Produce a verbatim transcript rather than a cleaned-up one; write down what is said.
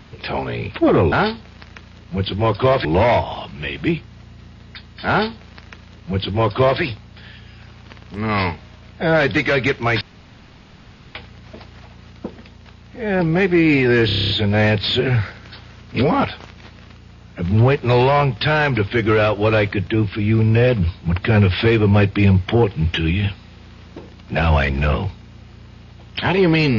Tony. Put a... Huh? Want some more coffee? Law, maybe. Huh? Want some more coffee? No. I think I'll get my... Yeah, maybe there's an answer. What? I've been waiting a long time to figure out what I could do for you, Ned. What kind of favor might be important to you. Now I know. How do you mean...